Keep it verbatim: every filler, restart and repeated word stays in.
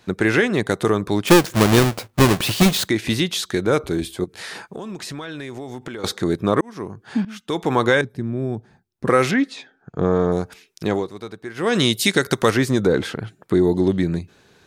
напряжение, которое он получает в момент, ну, ну психическое, физическое, да, то есть вот он максимально его выплескивает наружу, mm-hmm. что помогает ему прожить э, вот, вот это переживание и идти как-то по жизни дальше, по его глубинной.